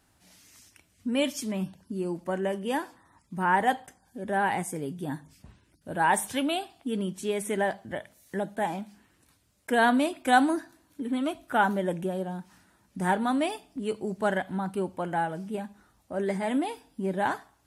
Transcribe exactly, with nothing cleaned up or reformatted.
मिर्च में ये ऊपर लग गया, भारत रा ऐसे लग गया, राष्ट्र में ये नीचे ऐसे लगता है, क्रम में क्रम लिखने में का में लग गया ये रा, धर्म में ये ऊपर माँ के ऊपर रा लग गया, और लहर में ये रा